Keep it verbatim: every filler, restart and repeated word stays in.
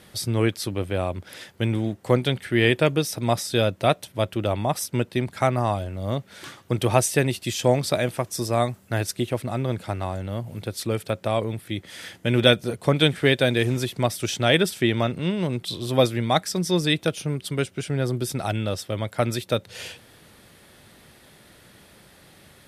es neu zu bewerben. Wenn du Content Creator bist, machst du ja das, was du da machst mit dem Kanal, ne? Und du hast ja nicht die Chance, einfach zu sagen, na, jetzt gehe ich auf einen anderen Kanal, ne? Und jetzt läuft das da irgendwie. Wenn du da Content Creator in der Hinsicht machst, du schneidest für jemanden und sowas wie Max und so, sehe ich das schon zum Beispiel schon wieder so ein bisschen anders, weil man kann sich das